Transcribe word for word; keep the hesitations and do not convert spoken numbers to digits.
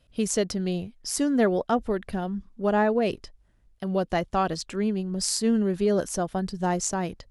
He said to me, Soon there will upward come what I await, and what thy thought is dreaming must soon reveal itself unto thy sight.